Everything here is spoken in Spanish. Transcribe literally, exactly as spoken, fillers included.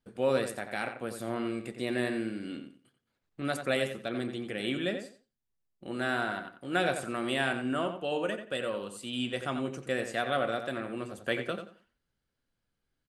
puedo destacar, pues son que tienen unas playas totalmente increíbles, una, una gastronomía no pobre, pero sí deja mucho que desear, la verdad, en algunos aspectos.